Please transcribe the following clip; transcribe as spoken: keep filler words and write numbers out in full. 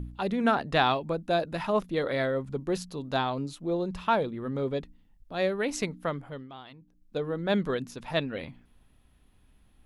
I do not doubt but that the healthier air of the Bristol Downs will entirely remove it, by erasing from her mind the remembrance of Henry.